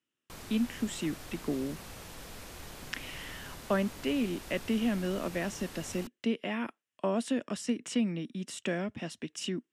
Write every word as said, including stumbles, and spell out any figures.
inklusiv det gode. Og en del af det her med at værdsætte dig selv, det er også at se tingene i et større perspektiv.